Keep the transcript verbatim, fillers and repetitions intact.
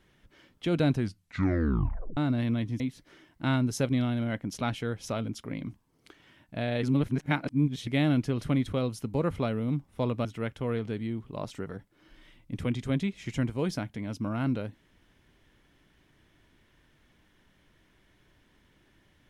Joe Dante's Joanna in nineteen eighty-eight, and the seventy-nine American slasher Silent Scream. Uh, he's English again until twenty twelve's The Butterfly Room, followed by his directorial debut Lost River. In twenty twenty, she turned to voice acting as Miranda